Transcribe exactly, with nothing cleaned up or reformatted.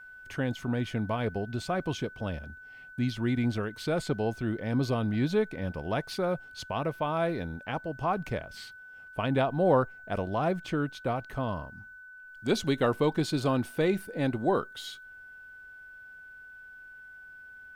Transformation Bible Discipleship Plan. These readings are accessible through Amazon Music and Alexa, Spotify, and Apple Podcasts. Find out more at alive church dot com. This week our focus is on faith and works.